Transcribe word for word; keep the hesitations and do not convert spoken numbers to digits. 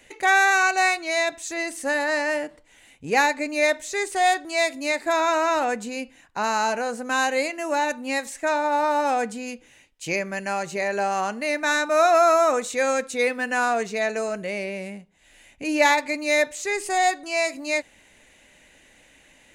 Ale nie przysed, jak nie przysed, niech nie chodzi, a rozmaryn ładnie wschodzi. Ciemnozielony, mamusiu, ciemnozielony, jak nie przysed, niech nie